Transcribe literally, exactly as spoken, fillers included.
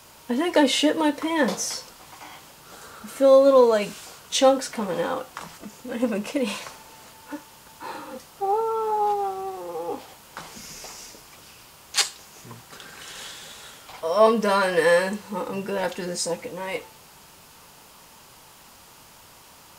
I think I shit my pants. I feel a little, like, chunks coming out. I'm not even kidding. Oh. Oh, I'm done, man. I'm good after the second night.